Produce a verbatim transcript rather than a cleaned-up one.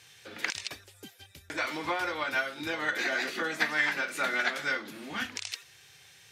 That Movado one, I've never heard that. The first time I heard that song, and I was like, what?